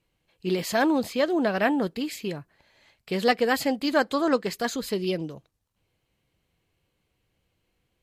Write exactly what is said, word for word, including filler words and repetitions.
y les ha anunciado una gran noticia, que es la que da sentido a todo lo que está sucediendo.